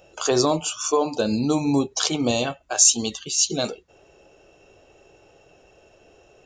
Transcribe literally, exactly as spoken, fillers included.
présente sous forme d'un homotrimère à symétrie cylindrique.